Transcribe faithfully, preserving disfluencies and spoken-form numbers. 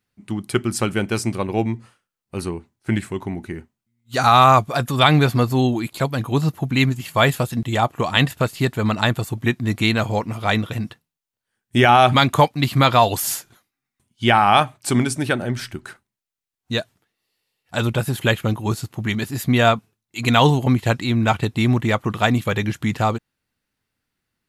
du tippelst halt währenddessen dran rum. Also finde ich vollkommen okay. Ja, also sagen wir es mal so, ich glaube, mein großes Problem ist, ich weiß, was in Diablo eins passiert, wenn man einfach so blind in den Gegnerhorden reinrennt. Ja. Man kommt nicht mehr raus. Ja, zumindest nicht an einem Stück. Ja. Also das ist vielleicht mein größtes Problem. Es ist mir genauso, warum ich halt eben nach der Demo Diablo drei nicht weitergespielt habe.